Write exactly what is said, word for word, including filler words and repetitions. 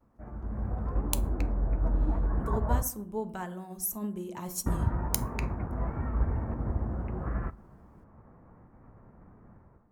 Drogba su bo ballon sɔ́nbe a fiyɛ.